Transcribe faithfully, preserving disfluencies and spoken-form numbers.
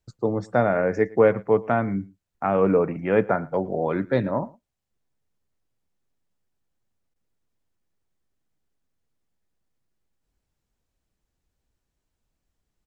pues, cómo estará ese cuerpo tan adolorido de tanto golpe, ¿no?